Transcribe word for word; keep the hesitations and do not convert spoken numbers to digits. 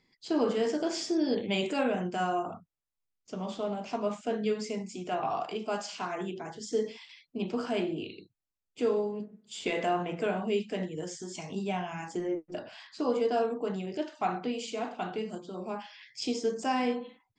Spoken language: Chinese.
所以我觉得这个是每个人的怎么说呢？他们分优先级的一个差异吧，就是你不可以就觉得每个人会跟你的思想一样啊之类的。所以我觉得，如果你有一个团队需要团队合作的话，其实在